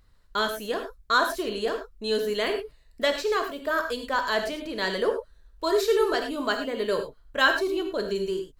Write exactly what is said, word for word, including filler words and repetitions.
Asia, Australia, New Zealand, దక్షిణాఫ్రికా ఇంకా అర్జెంటీనాలలో పురుషులు మరియు మహిళలలో ప్రాచుర్యం పొందింది.